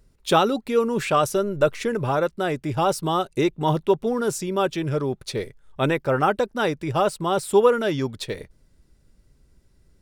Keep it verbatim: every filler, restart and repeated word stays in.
ચાલુક્યોનું શાસન દક્ષિણ ભારતના ઇતિહાસમાં એક મહત્ત્વપૂર્ણ સીમાચિહ્નરૂપ છે અને કર્ણાટકના ઇતિહાસમાં સુવર્ણ યુગ છે.